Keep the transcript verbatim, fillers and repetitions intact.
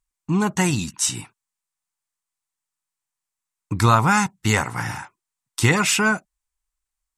на Таити. Глава первая. Кеша